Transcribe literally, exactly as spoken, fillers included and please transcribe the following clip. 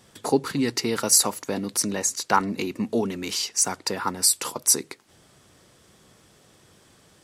proprietäre Software nutzen lässt, dann eben ohne mich, sagte Hannes trotzig.